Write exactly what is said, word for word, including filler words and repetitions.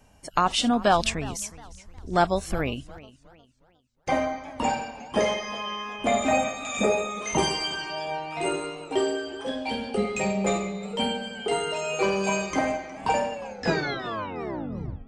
Optional bell trees. Level three.